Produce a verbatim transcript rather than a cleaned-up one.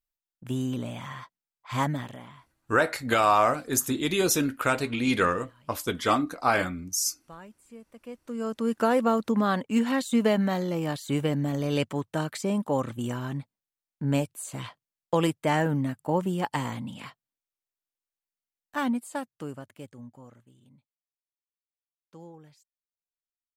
Viileää, hämärää. Wreck-Gar is the idiosyncratic leader of the Junk Irons. Paitsi että kettu joutui kaivautumaan yhä syvemmälle ja syvemmälle leputtaakseen korviaan, metsä oli täynnä kovia ääniä. Äänet sattuivat ketun korviin. Tuulesta